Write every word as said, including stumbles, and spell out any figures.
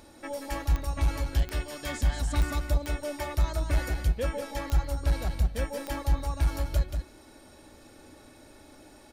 Vou morar lá no brega, vou deixar essa satana. Vou morar no brega, eu vou morar no brega, eu vou morar, morar no brega.